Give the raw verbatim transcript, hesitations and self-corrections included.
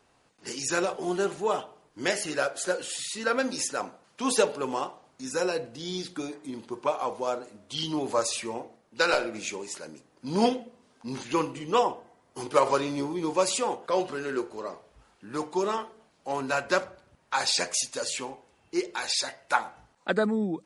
Mais ils allaient, on leur voit. Mais c'est la, c'est la même islam. Tout simplement, ils allaient dire qu'il ne peut pas avoir d'innovation dans la religion islamique. Nous, nous avons dit non, on peut avoir une innovation. Quand on prenait le Coran, le Coran, on l'adapte à chaque situation et à chaque temps. Adamou